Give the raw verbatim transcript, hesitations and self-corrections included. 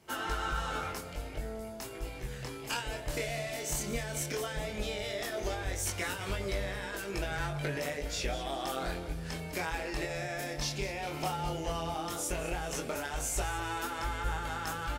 А песня склонилась ко мне на плечо, колечки волос разбросала.